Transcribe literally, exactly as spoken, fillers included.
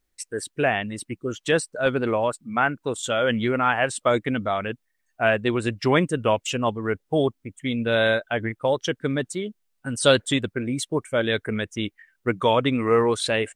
this plan is because just over the last month or so, and you and I have spoken about it, uh, there was a joint adoption of a report between the Agriculture Committee and so to the Police Portfolio Committee regarding rural safety.